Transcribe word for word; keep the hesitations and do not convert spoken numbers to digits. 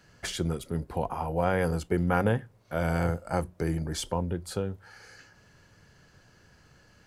question that's been put our way, and there's been many, uh, have been responded to.